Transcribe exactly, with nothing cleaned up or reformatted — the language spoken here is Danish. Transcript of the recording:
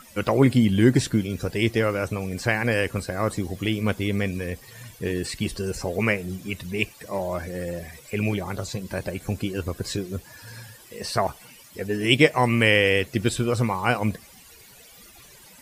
Jeg vil dårligt give lykkeskylden for det. Det har været sådan nogle interne konservative problemer, det men øh, skiftede formand i et væk og øh, alle mulige andre ting, der, der ikke fungerede for partiet. Så jeg ved ikke, om øh, det betyder så meget, om